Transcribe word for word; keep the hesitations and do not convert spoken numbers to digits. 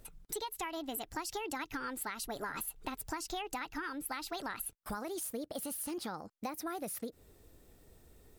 To get started, visit plushcare.com slash weight loss. That's plushcare.com slash weight loss. Quality sleep is essential. That's why the sleep...